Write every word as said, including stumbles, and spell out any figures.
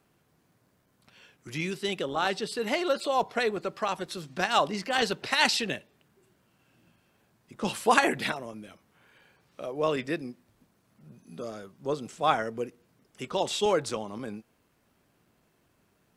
Do you think Elijah said, hey, let's all pray with the prophets of Baal? These guys are passionate. He called fire down on them. Uh, well, he didn't, uh, wasn't fire, but he called swords on them. And